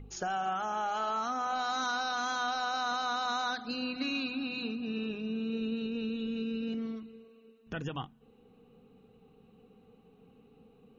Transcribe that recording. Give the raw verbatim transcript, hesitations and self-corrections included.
साइलीन। तर्जमा,